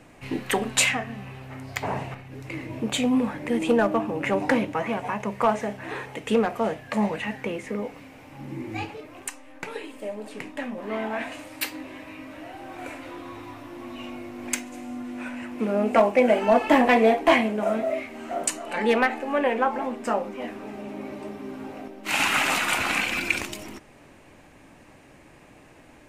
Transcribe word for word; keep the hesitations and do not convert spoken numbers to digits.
早餐。chuyên mua từ thì nó có hùng rong cây bảo thế là ba tổ co sao từ thì mà có ở to của cha tê số để một chịu tăng một nơi mà nó tàu tên này nó tăng cái gì tay nó cái gì mà tôi muốn này lóc lóc trầu thế